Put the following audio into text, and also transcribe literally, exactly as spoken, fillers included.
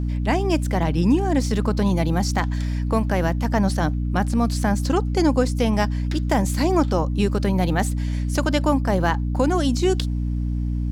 来月からリニューアルすることになりました。今回は高野さん、松本さん揃ってのご出演が一旦最後ということになります。そこで今回はこの移住